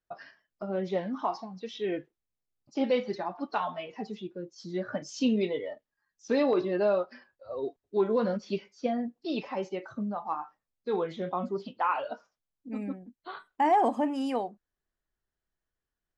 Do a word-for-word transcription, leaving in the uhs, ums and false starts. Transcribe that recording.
呃，人好像就是这辈子只要不倒霉，他就是一个其实很幸运的人。所以我觉得，呃，我如果能提前避开一些坑的话，对我人生帮助挺大的。嗯，哎，我和你有